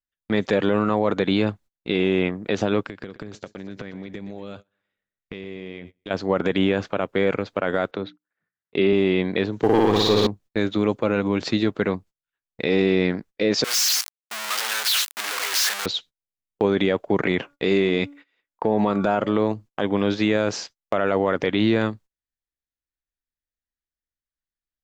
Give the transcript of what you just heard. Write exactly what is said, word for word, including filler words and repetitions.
meterlo en una guardería. Eh, es algo que creo que se está poniendo también muy de moda. Eh, las guarderías para perros, para gatos. Eh, es un poco costoso, es duro para el bolsillo, pero eh, eso es más o menos lo que se nos podría ocurrir. Eh, como mandarlo algunos días para la guardería.